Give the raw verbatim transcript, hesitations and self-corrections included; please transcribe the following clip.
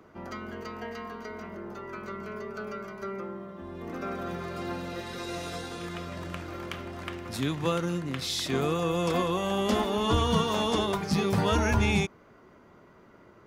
جبرني الشوق جبرني